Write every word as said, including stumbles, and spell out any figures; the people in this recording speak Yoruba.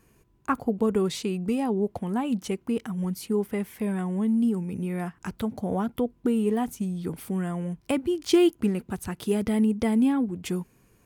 A kò gbọdọ̀ ṣe ìgbéyàwó kan láì jẹ́ pé àwọn tí ó fẹ́ fẹ́ra wọn ní òmìnira àtọkànwá tó péye láti yàn fúnra wọn. Ẹbí jẹ́ ìpìlẹ̀ pàtàkì àdánidá ní àwùjọ.